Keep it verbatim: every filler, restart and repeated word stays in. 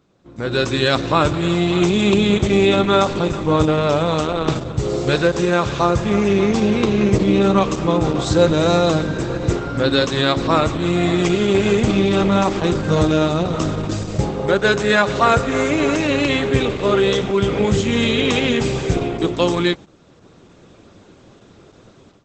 مدد يا حبيبي يا ماحي الظلام، مدد يا حبيبي يا رحمة وسلام، مدد يا حبيبي يا ماحي الظلام، مدد يا حبيبي القريب المجيب بقولك